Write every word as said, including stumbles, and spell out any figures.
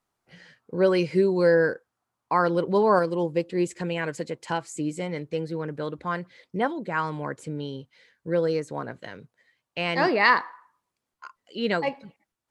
really who were our little, what were our little victories coming out of such a tough season and things we want to build upon. Neville Gallimore to me really is one of them. And oh yeah, you know, I,